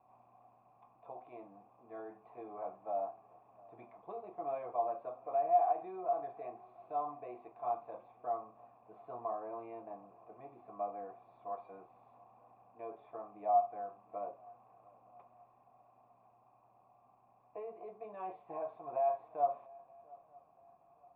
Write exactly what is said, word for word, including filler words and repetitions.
Tolkien nerd to have uh, to be completely familiar with all that stuff, but I ha I do understand some basic concepts from the Silmarillion, and there may be some other sources, notes from the author, but it, it'd be nice to have some of that stuff